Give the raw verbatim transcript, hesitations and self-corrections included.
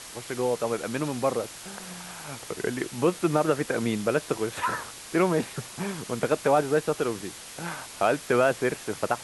خش جوه طب يأمنوا من بره. يقول لي بص النهارده في تأمين بلاش تخش. قلت له ماشي وانت خدت وعدي زي شاطر ومشيت. عملت بقى سيرش فتحت